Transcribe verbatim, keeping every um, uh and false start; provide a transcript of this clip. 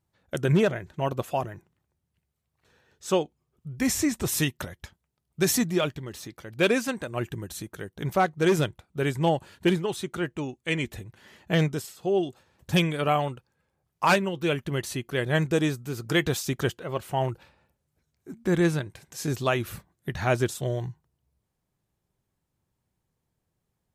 at the near end, not at the far end. So this is the secret. This is the ultimate secret. There isn't an ultimate secret. In fact, there isn't. There is no, there is no secret to anything. And this whole thing around, I know the ultimate secret and there is this greatest secret ever found. There isn't. This is life. It has its own